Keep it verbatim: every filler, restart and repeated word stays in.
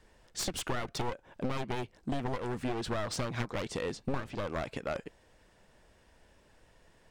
subscribe to it, and maybe leave a little review as well saying how great it is. Not if you don't like it though.